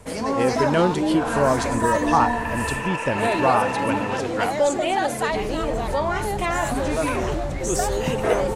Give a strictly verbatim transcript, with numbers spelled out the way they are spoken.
They have been known to keep frogs under a pot and to beat them with rods when there was a drought.